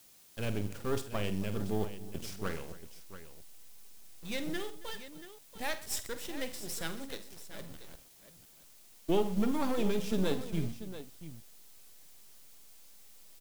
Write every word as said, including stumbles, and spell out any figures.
and I've been cursed by inevitable betrayal. You know what? That description makes me sound like a... Well, remember how he mentioned that he...